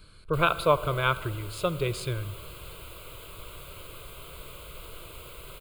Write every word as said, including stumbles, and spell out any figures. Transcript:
Perhaps I'll come after you someday soon.